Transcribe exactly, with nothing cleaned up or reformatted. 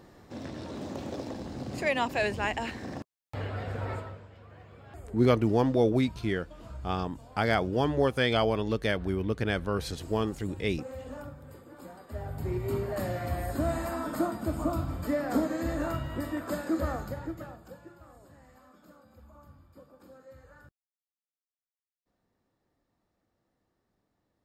Three and a half hours later. We're going to do one more week here. Um, I got one more thing I want to look at. We were looking at verses one through eight.